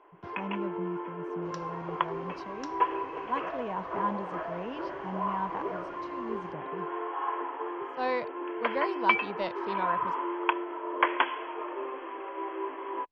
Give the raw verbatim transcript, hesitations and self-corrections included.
any of me things you would want to go into. Luckily, our founders agreed, and now that was two years ago. So we're very lucky that female representation